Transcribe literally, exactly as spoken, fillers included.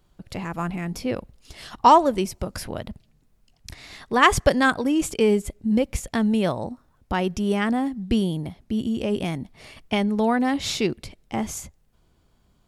to have on hand too. All of these books would. Last but not least is Mix a Meal by Deanna Bean, B E A N, and Lorna Shute, S